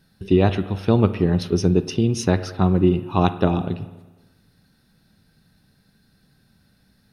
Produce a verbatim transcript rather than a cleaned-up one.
Her theatrical film appearance was in the teen sex comedy "Hot Dog".